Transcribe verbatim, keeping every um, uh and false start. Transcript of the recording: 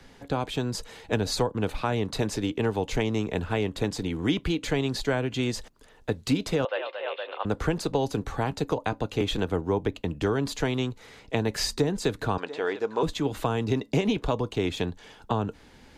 options, an assortment of high-intensity interval training and high-intensity repeat training strategies, a detailed on the principles and practical application of aerobic endurance training, and extensive commentary, the most you will find in any publication on